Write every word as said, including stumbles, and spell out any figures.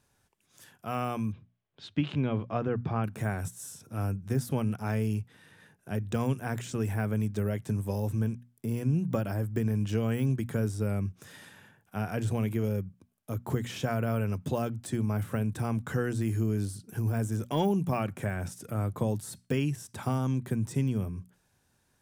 Um, speaking of other podcasts, uh, this one I I don't actually have any direct involvement in, but I've been enjoying because um, I, I just want to give a, a quick shout out and a plug to my friend Tom Kersey, who is who has his own podcast uh, called Space Tom Continuum.